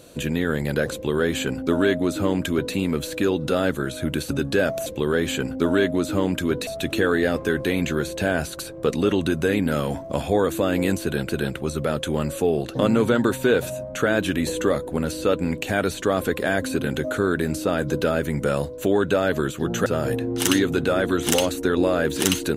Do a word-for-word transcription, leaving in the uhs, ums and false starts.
engineering and exploration. The rig was home to a team of skilled divers who did the depth exploration. The rig was home to a team to carry out their dangerous tasks, but little did they know, a horrifying incident was about to unfold. On November fifth, tragedy struck when a sudden, catastrophic accident occurred inside the diving bell. Four divers were trapped. Three of the divers lost their lives instantly.